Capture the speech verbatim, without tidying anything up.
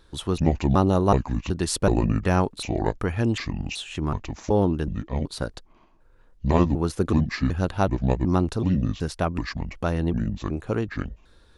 was not a manner likely to dispel any doubts or apprehensions she might have formed in the outset. Neither was the glimpse she had had of Madame Mantalini's establishment by any means encouraging.